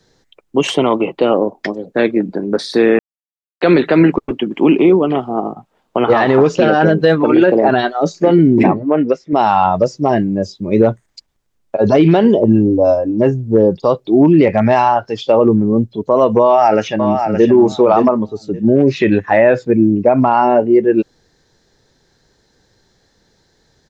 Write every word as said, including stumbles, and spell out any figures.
بص انا واجهتها اه واجهتها جدا، بس كمل كمل كنت بتقول ايه، وانا ه... وانا يعني بص، هحكي انا لك انا يعني، زي ما بقول كمل لك، كلام. انا انا اصلا عموما بسمع بسمع ان اسمه ايه ده، دايما ال- الناس بتقعد تقول يا جماعه تشتغلوا من وانتوا طلبه علشان اه تنزلوا علشان سوق العمل ما تنزلوا. تصدموش، الحياه في الجامعه غير